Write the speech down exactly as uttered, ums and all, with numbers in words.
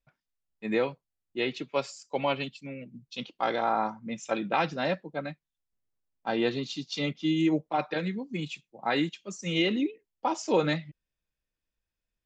entendeu? E aí, tipo, como a gente não tinha que pagar mensalidade na época, né? Aí a gente tinha que upar até o nível vinte, pô. Aí, tipo assim, ele passou, né?